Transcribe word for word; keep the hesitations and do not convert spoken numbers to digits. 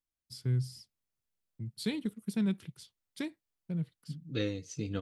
Entonces, sí, yo creo que está en Netflix. Sí, está en Netflix. Eh, sí, no,